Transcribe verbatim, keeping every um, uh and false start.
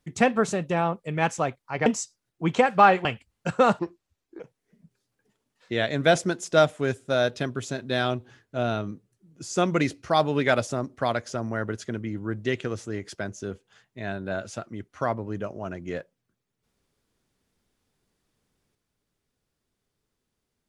ten percent down. And Matt's like, I got, we can't buy Link. Yeah. Investment stuff with uh, ten percent down. Um, somebody's probably got a some product somewhere, but it's going to be ridiculously expensive and uh, something you probably don't want to get.